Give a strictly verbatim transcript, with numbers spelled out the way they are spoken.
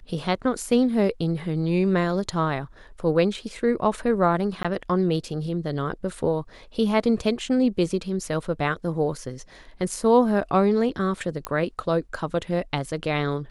He had not seen her in her new male attire, for when she threw off her riding habit on meeting him the night before, he had intentionally busied himself about the horses, and saw her only after the great cloak covered her as a gown.